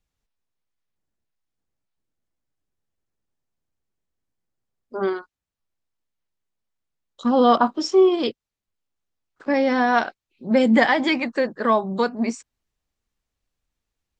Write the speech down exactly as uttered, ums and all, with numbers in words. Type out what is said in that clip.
Hmm. Kalau aku sih kayak beda aja gitu robot bisa